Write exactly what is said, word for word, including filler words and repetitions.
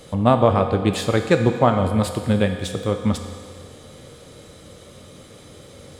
Набагато більше ракет, буквально в наступний день після того, як ми